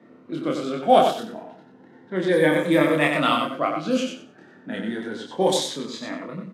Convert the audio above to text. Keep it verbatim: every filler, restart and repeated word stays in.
is because there's a cost involved. Because you have, you have an economic proposition. Maybe there's a cost to the sampling,